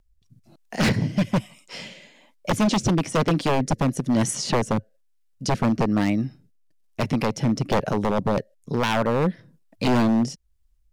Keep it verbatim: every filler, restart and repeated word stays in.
It's interesting because I think your defensiveness shows up different than mine. I think I tend to get a little bit louder and